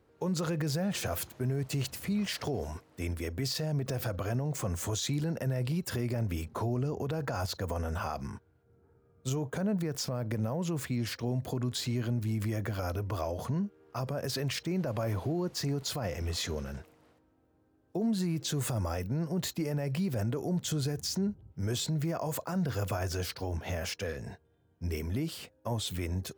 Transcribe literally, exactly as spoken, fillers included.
Unsere Gesellschaft benötigt viel Strom, den wir bisher mit der Verbrennung von fossilen Energieträgern wie Kohle oder Gas gewonnen haben. So können wir zwar genauso viel Strom produzieren, wie wir gerade brauchen, aber es entstehen dabei hohe C O zwei Emissionen. Um sie zu vermeiden und die Energiewende umzusetzen, müssen wir auf andere Weise Strom herstellen, nämlich aus Wind